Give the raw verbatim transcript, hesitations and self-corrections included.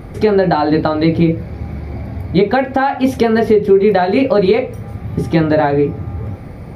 इसके अंदर डाल देता हूँ। देखिए ये कट था, इसके अंदर से चूड़ी डाली और ये इसके अंदर आ गई।